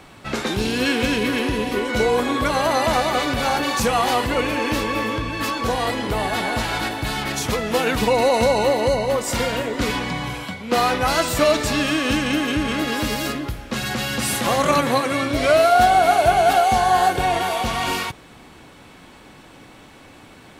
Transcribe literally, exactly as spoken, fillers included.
이 못난 남자를 만나 정말 고생 많았었지. 사랑하는 내